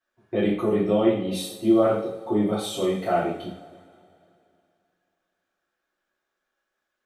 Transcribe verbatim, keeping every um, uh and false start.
Per i corridoi gli steward coi vassoi carichi.